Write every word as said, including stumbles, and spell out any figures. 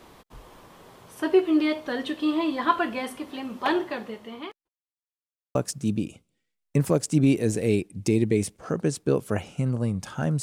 सभी भिंडियाँ तल चुकी हैं। यहाँ पर गैस की फ्लेम बंद कर देते हैं। InfluxDB. InfluxDB is a database purpose-built for handling time